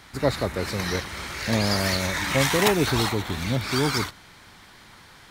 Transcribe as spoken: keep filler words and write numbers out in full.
難しかったりするので、えー、コントロールするときにね、すごく